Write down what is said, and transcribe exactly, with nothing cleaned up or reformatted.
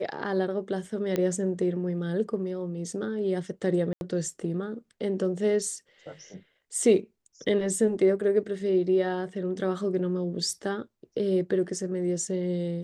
a largo plazo me haría sentir muy mal conmigo misma y afectaría mi autoestima. Entonces, Exacto. sí, en ese sentido creo que preferiría hacer un trabajo que no me gusta, eh, pero que se me diese